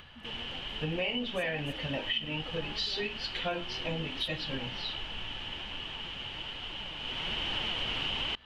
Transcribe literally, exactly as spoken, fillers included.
The menswear in the collection included suits, coats and accessories.